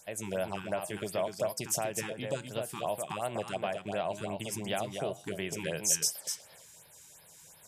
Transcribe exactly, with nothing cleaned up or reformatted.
Reisende haben dafür gesorgt, dass die Zahl der Übergriffe auf Bahnmitarbeitende auch in diesem Jahr hoch gewesen ist.